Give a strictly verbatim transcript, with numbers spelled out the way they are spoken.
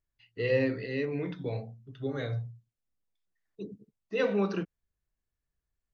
É, é muito bom, muito bom mesmo. Tem algum outro?